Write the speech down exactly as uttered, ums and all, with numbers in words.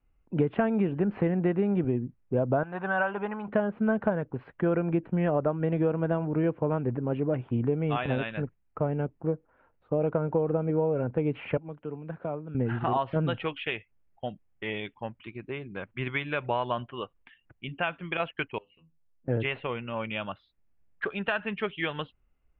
Geçen girdim senin dediğin gibi. Ya ben dedim herhalde benim internetimden kaynaklı. Sıkıyorum gitmiyor. Adam beni görmeden vuruyor falan dedim. Acaba hile mi Aynen internet mi aynen. kaynaklı? Sonra kanka oradan bir Valorant'a geçiş yapmak durumunda kaldım Aslında mecburiyetten. çok şey kom e, komplike değil de birbiriyle bağlantılı. İnternetin biraz kötü olsun. Evet. C S oyununu oynayamaz. Çok, internetin çok iyi olması